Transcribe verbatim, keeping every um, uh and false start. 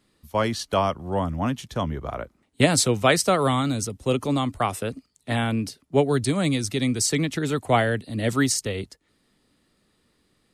Vice dot run. Why don't you tell me about it? Yeah, so Vice dot run is a political nonprofit, and what we're doing is getting the signatures required in every state